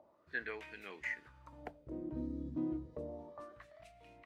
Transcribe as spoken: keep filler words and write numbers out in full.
and open ocean.